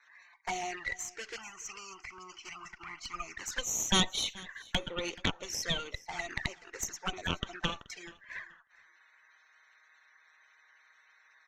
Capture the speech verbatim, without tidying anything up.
and speaking and singing and communicating with more joy. This was such a great episode, and I think this is one that I'll come back to